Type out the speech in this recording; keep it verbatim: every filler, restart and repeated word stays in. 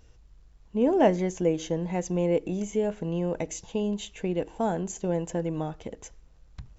New legislation has made it easier for new exchange traded funds to enter the market